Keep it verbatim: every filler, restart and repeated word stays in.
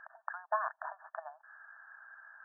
He drew back hastily.